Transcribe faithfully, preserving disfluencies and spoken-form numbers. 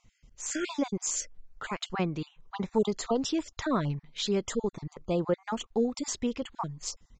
"Silence!" cried Wendy, when for the twentieth time she had told them that they were not all to speak at once,